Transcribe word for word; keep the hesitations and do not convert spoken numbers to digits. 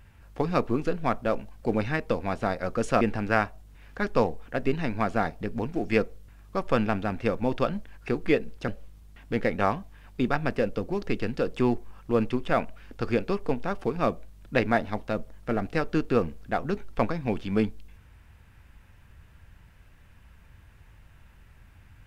phối hợp hướng dẫn hoạt động của mười hai tổ hòa giải ở cơ sở viên tham gia. Các tổ đã tiến hành hòa giải được bốn vụ việc, góp phần làm giảm thiểu mâu thuẫn, khiếu kiện trong. Bên cạnh đó, Ủy ban Mặt trận Tổ quốc thị trấn Chợ Chu luôn chú trọng thực hiện tốt công tác phối hợp, đẩy mạnh học tập và làm theo tư tưởng, đạo đức, phong cách Hồ Chí Minh.